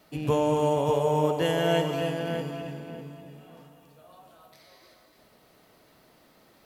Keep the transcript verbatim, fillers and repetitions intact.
بودنی